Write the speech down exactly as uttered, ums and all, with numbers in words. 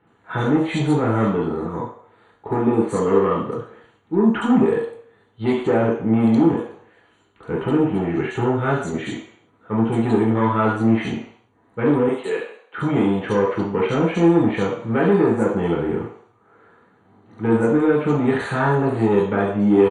همه چیز رو به هم بزنه ها، کل انسان رو به هم داره. این طوله یک در میلیونه، تو نمیتونی باشی، تو هم حض میشی، همونطوری که داریم هم حض میشی، ولی اونایی که توی این چارچوب باشن شاید نمیشن، ولی لذت نمیبره. لذت نمیبره چون دیگه خلق بدیه